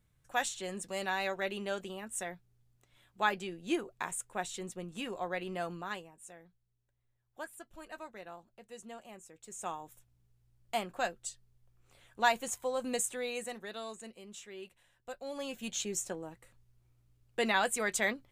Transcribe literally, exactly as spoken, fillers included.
questions when I already know the answer? Why do you ask questions when you already know my answer? What's the point of a riddle if there's no answer to solve? End quote. Life is full of mysteries and riddles and intrigue, but only if you choose to look. But now it's your turn.